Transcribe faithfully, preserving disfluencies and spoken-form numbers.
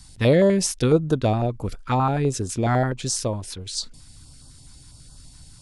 There stood the dog with eyes as large as saucers.